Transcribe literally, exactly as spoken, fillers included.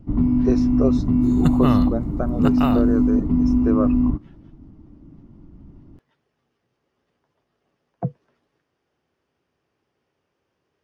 Estos dibujos uh-huh. cuentan la uh-huh. historia de este barco.